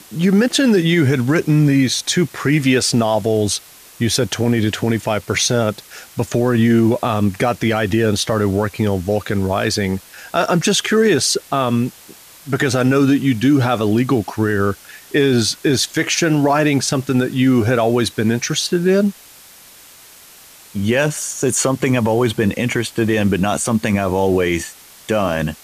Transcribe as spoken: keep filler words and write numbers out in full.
You mentioned that you had written these two previous novels, you said twenty to twenty-five percent, before you um, got the idea and started working on Vulcan Rising. I- I'm just curious, um, because I know that you do have a legal career. Is is fiction writing something that you had always been interested in? Yes, it's something I've always been interested in, but not something I've always done.